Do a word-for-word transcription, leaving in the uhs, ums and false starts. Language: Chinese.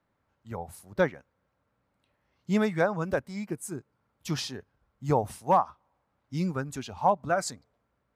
有福的人。因为原文的第一个字就是有福啊，英文就是 how blessing，